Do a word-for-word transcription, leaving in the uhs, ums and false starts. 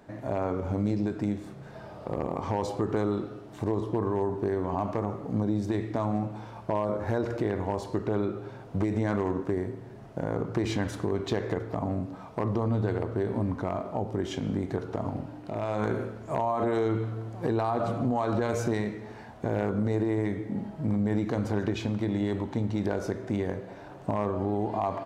हमीद लतीफ़ hospital Firozpur road पे वहाँ पर मरीज़ देखता हूँ, और हेल्थ केयर हॉस्पिटल बेदियाँ रोड पे पेशेंट्स को चेक करता हूँ, और दोनों जगह पे उनका ऑपरेशन भी करता हूँ। और इलाज मुआलजा से मेरे मेरी कंसल्टेशन के लिए बुकिंग की जा सकती है, और वो आप